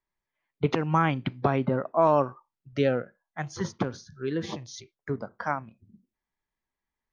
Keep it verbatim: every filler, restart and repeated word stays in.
determined by their or their ancestors' relationship to the kami.